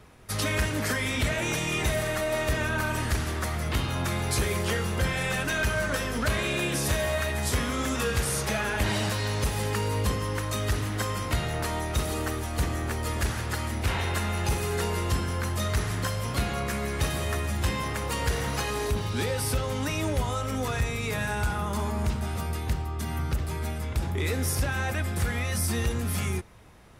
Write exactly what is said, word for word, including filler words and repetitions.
Inside a prison view.